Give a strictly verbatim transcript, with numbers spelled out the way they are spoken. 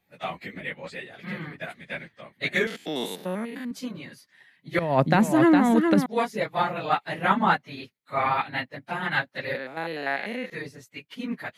Tämä on kymmeniä vuosien jälkeen, mm. mitä, mitä nyt on. Eikö story continues? Joo, tässähän on ollut tässä vuosien varrella dramatiikkaa näiden päänäyttelijöiden välillä, erityisesti Kim Cattrall